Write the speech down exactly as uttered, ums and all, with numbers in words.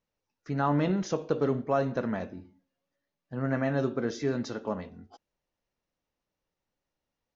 Finalment s'opta per un pla intermedi, en una mena d'operació d'encerclament.